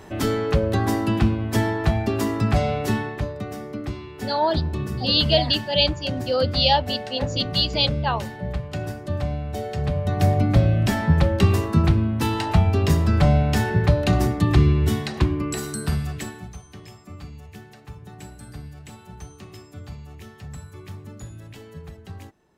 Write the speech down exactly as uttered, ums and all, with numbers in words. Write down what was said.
No legal difference in Georgia between cities and towns.